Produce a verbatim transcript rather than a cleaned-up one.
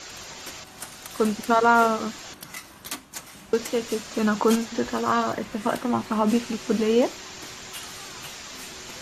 كنت طالعة بصي يا ستي، أنا كنت طالعة اتفقت مع صحابي في الكلية